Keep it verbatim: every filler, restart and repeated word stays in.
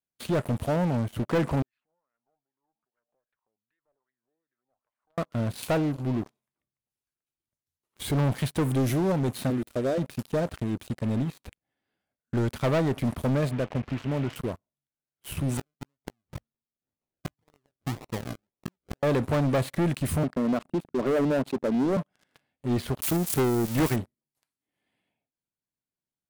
aussi à comprendre sous quelles conditions un bon boulot pourrait être dévalorisé et devenir parfois un sale boulot. Selon Christophe Dejour, médecin du travail, psychiatre et psychanalyste, le travail est une promesse d'accomplissement de soi. Souvent, les points de bascule qui font qu'un artiste peut réellement s'épanouir et surtout peut durer.